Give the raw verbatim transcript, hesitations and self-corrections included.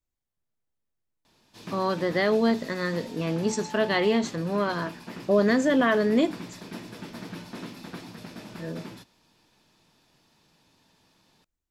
اه ده دوت انا يعني نفسي اتفرج عليه عشان هو هو نزل على النت.